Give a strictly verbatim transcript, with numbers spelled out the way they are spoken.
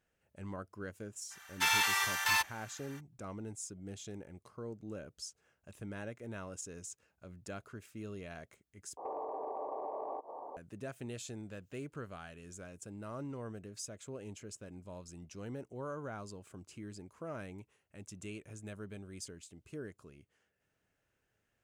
and Mark Griffiths, and the paper's called Compassion, Dominance, Submission, and Curled Lips, a thematic analysis of ducrophiliac experience. The definition that they provide is that it's a non-normative sexual interest that involves enjoyment or arousal from tears and crying, and to date has never been researched empirically.